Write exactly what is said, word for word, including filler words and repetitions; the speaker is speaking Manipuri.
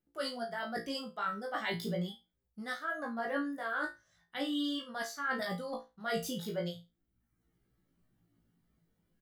ꯑꯩꯉꯣꯟꯗ ꯃꯇꯦꯡ ꯄꯥꯡꯅꯕ ꯍꯥꯏꯈꯤꯕꯅꯤ꯫ ꯅꯍꯥꯛꯅ ꯃꯔꯝꯅ ꯑꯩ ꯃꯁꯥꯟꯅ ꯑꯗꯨ ꯃꯥꯏꯊꯤꯈꯤꯕꯅꯤ꯫